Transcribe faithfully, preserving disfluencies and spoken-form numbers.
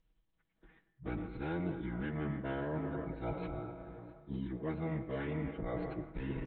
But then he remembered that he wasn't going to have to pay